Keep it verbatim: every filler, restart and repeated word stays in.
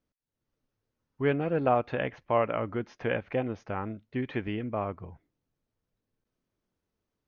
We are not allowed to export our goods to Afghanistan due to the embargo.